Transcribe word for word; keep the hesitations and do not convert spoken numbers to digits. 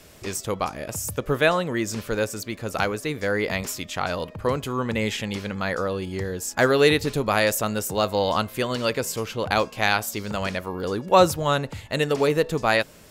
is Tobias. The prevailing reason for this is because I was a very angsty child, prone to rumination even in my early years. I related to Tobias on this level, on feeling like a social outcast even though I never really was one, and in the way that Tobias